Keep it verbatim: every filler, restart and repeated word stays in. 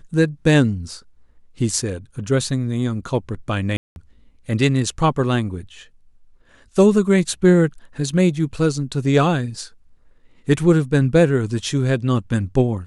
"That bends," he said, addressing the young culprit by name, and in his proper language. "Though the Great Spirit has made you pleasant to the eyes, it would have been better that you had not been born."